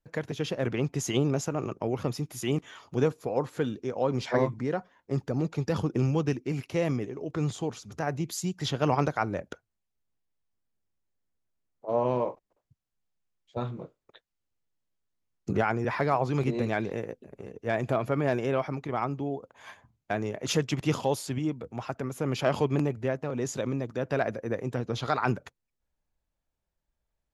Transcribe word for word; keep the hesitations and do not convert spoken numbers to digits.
كارت شاشه أربعين تسعين مثلا او خمسين تسعين، وده في عرف الاي اي مش حاجه اه. كبيره. انت ممكن تاخد الموديل الكامل الاوبن سورس بتاع ديب سيك تشغله عندك على اللاب. اه فاهمك. يعني دي حاجه عظيمه جدا اوكي. يعني. يعني انت فاهم يعني ايه؟ لو واحد ممكن يبقى عنده يعني شات جي بي تي خاص بيه، ب- حتى مثلا مش هياخد منك داتا ولا يسرق منك داتا، لا ده, ده انت هتبقى شغال عندك.